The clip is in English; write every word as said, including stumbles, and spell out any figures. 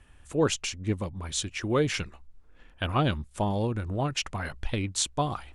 forced to give up my situation, and I am followed and watched by a paid spy.